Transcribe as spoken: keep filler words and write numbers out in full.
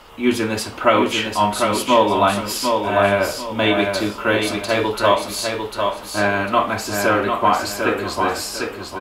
using this approach using this on approach some smaller lengths, smaller lengths uh, maybe uh, to create some tabletops, tabletops uh, not necessarily uh, not quite necessarily as thick as this.